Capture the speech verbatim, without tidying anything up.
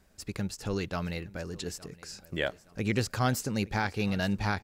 becomes totally dominated by logistics. Yeah. Like you're just constantly packing and unpacking